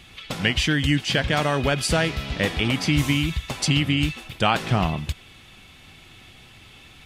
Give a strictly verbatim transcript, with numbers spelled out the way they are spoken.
Make sure you check out our website at A T V T V dot com.